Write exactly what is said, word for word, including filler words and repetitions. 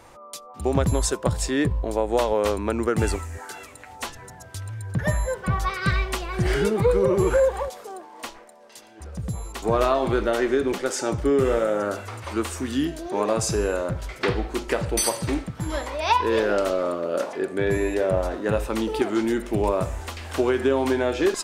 Bon, maintenant c'est parti, on va voir euh, ma nouvelle maison. Coucou. Voilà, on vient d'arriver, donc là c'est un peu euh, le fouillis. Voilà, c'est euh, il y a beaucoup de cartons partout. Et, euh, et mais il y a, y a la famille qui est venue pour, euh, pour aider à emménager.